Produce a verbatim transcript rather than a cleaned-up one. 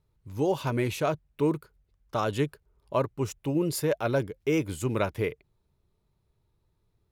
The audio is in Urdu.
وہ ہمیشہ ترک، تاجک اور پشتون سے الگ ایک زمرہ تھے۔